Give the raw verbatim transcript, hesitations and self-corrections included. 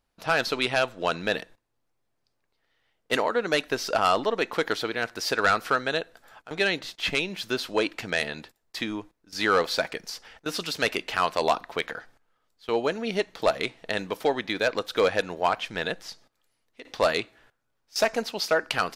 time, so we have one minute. In order to make this uh, a little bit quicker so we don't have to sit around for a minute, I'm going to change this wait command to zero seconds. This will just make it count a lot quicker. So when we hit play, and before we do that, let's go ahead and watch minutes. Hit play. Seconds will start counting.